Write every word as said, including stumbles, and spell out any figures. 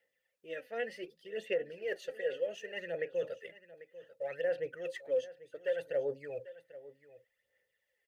Η εμφάνιση και κυρίως η ερμηνεία της Σοφίας Βόσου είναι δυναμικότατη. Ο Ανδρέας Μικρούτσικος στο τέλος του τραγουδιού